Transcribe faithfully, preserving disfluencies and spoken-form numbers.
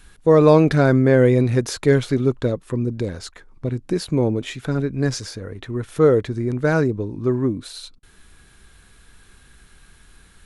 For a long time Marian had scarcely looked up from the desk, but at this moment she found it necessary to refer to the invaluable Larousse.